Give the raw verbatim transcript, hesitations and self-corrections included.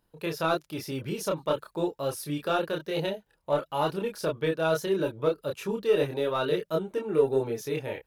के साथ किसी भी संपर्क को अस्वीकार करते हैं और आधुनिक सभ्यता से लगभग अछूते रहने वाले अंतिम लोगों में से हैं।